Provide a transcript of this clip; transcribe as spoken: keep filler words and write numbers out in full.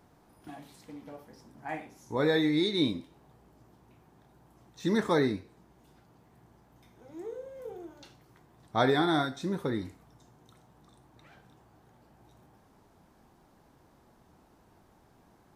I'm just gonna go for some rice. What are you eating? چی میخوری؟ آریانا چی میخوری؟